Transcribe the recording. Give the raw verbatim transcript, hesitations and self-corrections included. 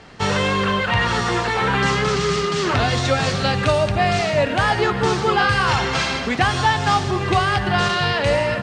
Això és la COPE, Ràdio Popular, vuitanta-nou punt quatre.